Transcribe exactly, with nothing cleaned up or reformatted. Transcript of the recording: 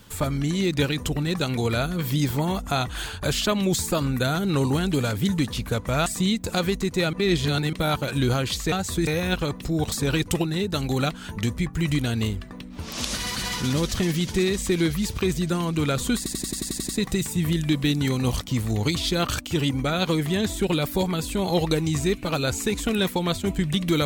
Famille des retournés d'Angola vivant à Chamoussanda, non loin de la ville de Chikapa. Le site avait été aménagé par le H C R pour ces retournés d'Angola depuis plus d'une année. Notre invité, c'est le vice-président de la société civile de Beni au Nord Kivu. Richard Kirimba revient sur la formation organisée par la section de l'information publique de la